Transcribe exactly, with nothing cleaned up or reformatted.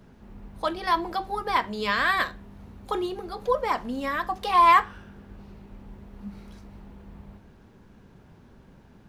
คนที่แล้วมึงก็พูดแบบเนี้ยคนนี้มึงก็พูดแบบเนี้ยก๊อบแก๊บ